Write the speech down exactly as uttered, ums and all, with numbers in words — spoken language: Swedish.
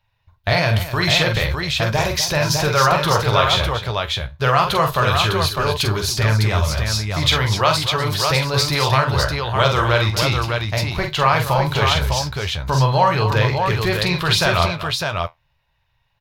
And free shipping, and that extends to their outdoor collection. Their outdoor furniture is built to withstand the elements, featuring rust-proof stainless steel hardware, weather-ready teak, and quick-dry foam cushions. For Memorial Day, get fifteen percent off.